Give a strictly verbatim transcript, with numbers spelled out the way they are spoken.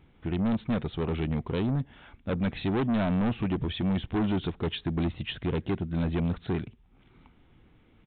Перемен снято с вооружения Украины, однако сегодня оно, судя по всему, используется в качестве баллистической ракеты для наземных целей.